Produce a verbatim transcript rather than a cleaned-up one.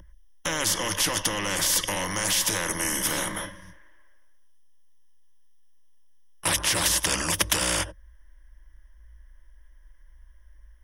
Ez a csata lesz a mesterművem. Această luptă